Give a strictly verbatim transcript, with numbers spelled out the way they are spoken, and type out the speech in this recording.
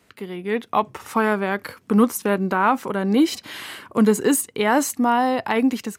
geregelt, ob Feuerwerk benutzt werden darf oder nicht. Und es ist erstmal eigentlich das